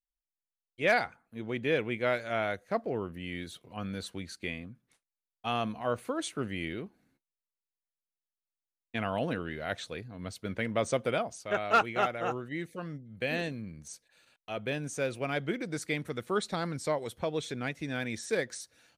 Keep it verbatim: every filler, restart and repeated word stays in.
Yeah, we did. We got a couple reviews on this week's game. Um, our first review, and our only review, actually, I must have been thinking about something else. Uh, we got a review from Benz. Uh, Ben says, when I booted this game for the first time and saw it was published in nineteen ninety-six,